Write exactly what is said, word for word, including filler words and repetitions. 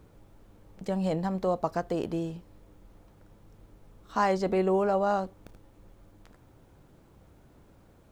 ยังเห็นทำตัวปกติดีใครจะไปรู้แล้วว่า